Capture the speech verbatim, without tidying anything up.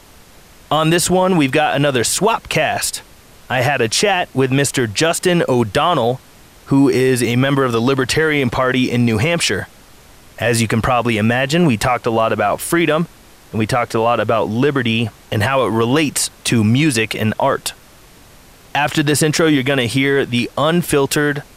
On this one, we've got another Swapcast. I had a chat with Mister Justin O'Donnell, who is a member of the Libertarian Party in New Hampshire. As you can probably imagine, we talked a lot about freedom, and we talked a lot about liberty and how it relates to music and art. After this intro, you're going to hear the unfiltered,